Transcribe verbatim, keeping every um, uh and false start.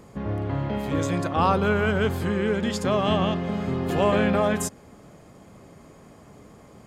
Wir sind alle für dich da, wollen als